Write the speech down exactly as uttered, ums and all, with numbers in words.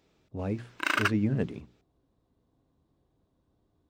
Life is a unity.